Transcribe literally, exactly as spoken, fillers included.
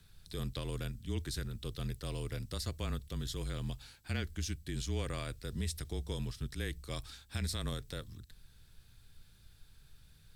talouden, julkisen totani, talouden tasapainottamisohjelma. Häneltä kysyttiin suoraan, että mistä kokoomus nyt leikkaa. Hän sanoi, että